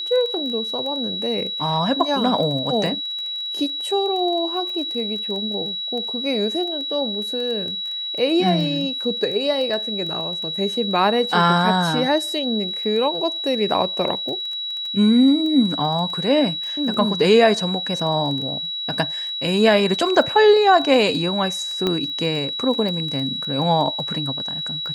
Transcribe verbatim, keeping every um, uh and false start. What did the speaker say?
일주일 정도 써봤는데 아, 해봤구나. 그냥 어, 어 어때? 기초로 하기 되게 좋은 것 같고 그게 요새는 또 무슨 음. 에이아이 그것도 에이아이 같은 게 나와서 대신 말해주고 같이 아, 할 수 있는 그런 것들이 나왔더라고. 음, 어, 그래? 응, 약간 곧 응. 에이아이 접목해서 뭐, 약간 에이아이를 좀 더 편리하게 이용할 수 있게 프로그래밍 된 그런 영어 어플인가 보다. 약간 그